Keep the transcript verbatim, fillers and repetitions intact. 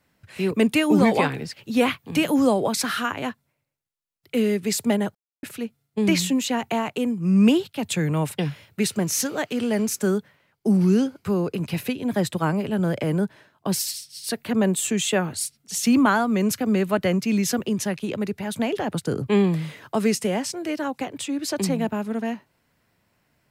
Det er Men derudover, ja, derudover så har jeg, øh, hvis man er uhøflig, mm. det synes jeg er en mega turn-off. Ja. Hvis man sidder et eller andet sted ude på en café, en restaurant eller noget andet, og så kan man, synes jeg, sige meget om mennesker med, hvordan de ligesom interagerer med det personale, der er på stedet. Mm. Og hvis det er sådan lidt arrogant type, så tænker mm. jeg bare, ved du hvad,